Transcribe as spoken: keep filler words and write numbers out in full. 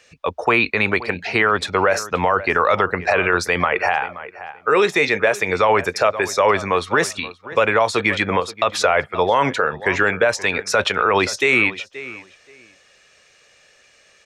equate, anybody compare to the rest of the market or other competitors they might have. Early stage investing is always the toughest, always the most risky, but it also gives you the most upside for the long term because you're investing at such an early stage.